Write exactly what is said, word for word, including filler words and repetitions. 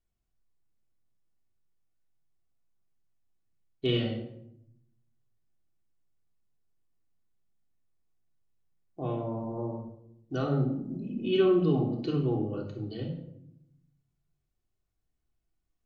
예. 어, 난 이름도 못 들어본 것 같은데.